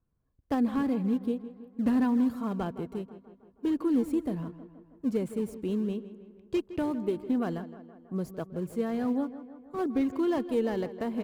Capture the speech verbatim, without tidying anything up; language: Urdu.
تنہا رہنے کے ڈراؤنے خواب آتے تھے، بالکل اسی طرح جیسے اسپین میں ٹک ٹاک دیکھنے والا مستقبل سے آیا ہوا اور بالکل اکیلا لگتا ہے۔